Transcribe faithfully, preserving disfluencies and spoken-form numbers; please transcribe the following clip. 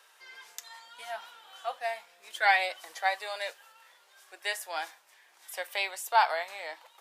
Yeah, okay. You try it and try doing it with this one. It's her favorite spot right here.